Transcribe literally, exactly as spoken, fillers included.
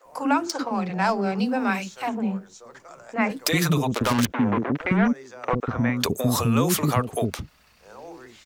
coulanter geworden. Nou, uh, niet bij mij. Echt niet. Nee. Tegen de Rotterdammers de ongelooflijk hard op.